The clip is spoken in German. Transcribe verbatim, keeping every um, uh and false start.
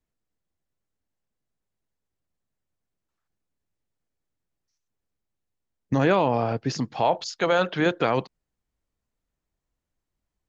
Naja, bis ein Papst gewählt wird, dauert